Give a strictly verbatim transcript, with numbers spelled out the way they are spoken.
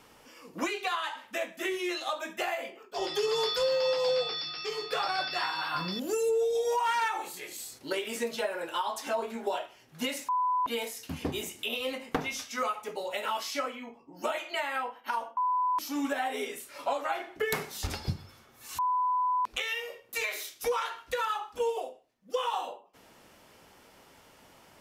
We got the deal of the day! Wowzers! Ladies and gentlemen, I'll tell you what, this disc is indestructible, and I'll show you right now how true that is. Alright, bitch? Indestructible! Whoa!